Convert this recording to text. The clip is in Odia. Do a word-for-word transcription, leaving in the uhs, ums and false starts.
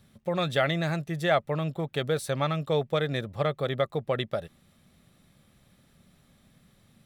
ଆପଣ ଜାଣିନାହାନ୍ତି ଯେ ଆପଣଙ୍କୁ କେବେ ସେମାନଙ୍କ ଉପରେ ନିର୍ଭର କରିବାକୁ ପଡ଼ିପାରେ ।